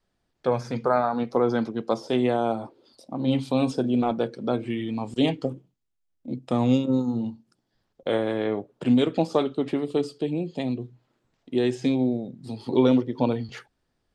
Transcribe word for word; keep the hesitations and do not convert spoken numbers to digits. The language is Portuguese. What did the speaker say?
Então, assim, para mim, por exemplo, que eu passei a, a minha infância ali na década de noventa, então, é, o primeiro console que eu tive foi o Super Nintendo. E aí, sim, o- eu lembro que quando a gente